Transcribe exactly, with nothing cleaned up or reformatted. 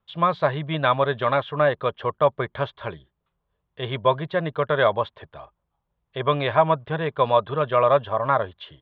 ସୁଷମା ସାହିବୀ ନାମରେ ଜଣାଶୁଣା ଏକ ଛୋଟ ପୀଠସ୍ଥଳୀ ଏହି ବଗିଚା ନିକଟରେ ଅବସ୍ଥିତ ଏବଂ ଏହା ମଧ୍ୟରେ ଏକ ମଧୁର ଜଳର ଝରଣା ରହିଛି।